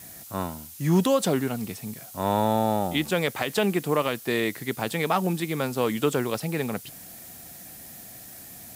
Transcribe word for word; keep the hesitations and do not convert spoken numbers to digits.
어. 유도 전류라는 게 생겨요. 어. 일종의 발전기 돌아갈 때 그게 발전기 막 움직이면서 유도 전류가 생기는 거랑 비...